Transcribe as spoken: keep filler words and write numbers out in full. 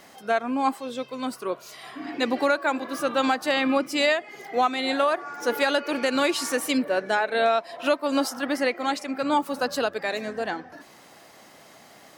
Dar nu a fost jocul nostru. Ne bucură că am putut să dăm acea emoție oamenilor, să fie alături de noi și să simtă, dar uh, jocul nostru trebuie să recunoaștem că nu a fost acela pe care ne-l doream.